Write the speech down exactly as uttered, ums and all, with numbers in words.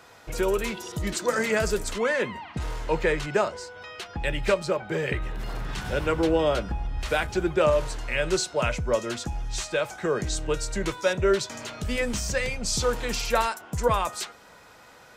utility, you'd swear he has a twin. Okay, he does. And he comes up big. At number one, back to the Dubs and the Splash Brothers. Steph Curry splits two defenders. The insane circus shot drops.